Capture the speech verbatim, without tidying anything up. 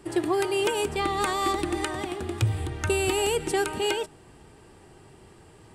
ভুলে যায় কে চোখে